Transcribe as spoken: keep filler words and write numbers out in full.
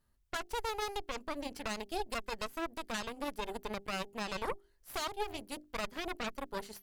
పచ్చదనాన్ని పెంపొందించడానికి గత దశాబ్ద కాలంగా జరుగుతున్న ప్రయత్నాలలో సౌర విద్యుత్ ప్రధాన పాత్ర పోషిస్తుంది.